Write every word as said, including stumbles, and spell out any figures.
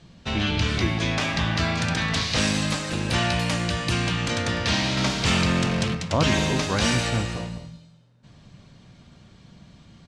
Audio Brand Central.